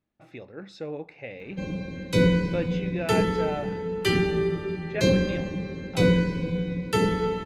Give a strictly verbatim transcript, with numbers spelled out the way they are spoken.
fielder, so okay. But you got uh, Jeff McNeil out there.